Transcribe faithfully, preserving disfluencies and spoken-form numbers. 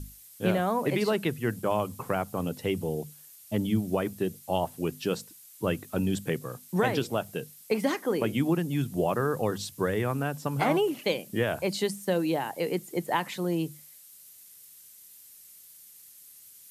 Yeah. You know? It'd be like if your dog crapped on a table and you wiped it off with just like a newspaper right. and just left it. Exactly. Like you wouldn't use water or spray on that somehow? Anything. Yeah. It's just so, yeah. It, it's it's actually...